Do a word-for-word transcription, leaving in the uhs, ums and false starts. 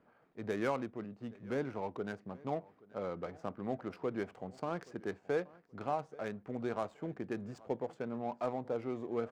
Et d'ailleurs, les politiques belges reconnaissent maintenant euh, bah, simplement que le choix du F trente-cinq s'était fait grâce à une pondération qui était disproportionnellement avantageuse au F